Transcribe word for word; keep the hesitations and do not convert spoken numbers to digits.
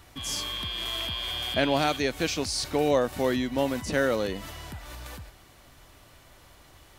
And we'll have the official score for you momentarily.